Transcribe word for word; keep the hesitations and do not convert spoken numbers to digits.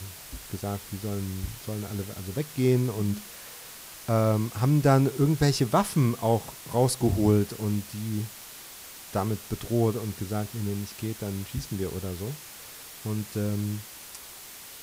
gesagt, die sollen, sollen alle also weggehen und ähm, haben dann irgendwelche Waffen auch rausgeholt und die damit bedroht und gesagt, wenn ihr nicht geht, dann schießen wir oder so. Und ähm,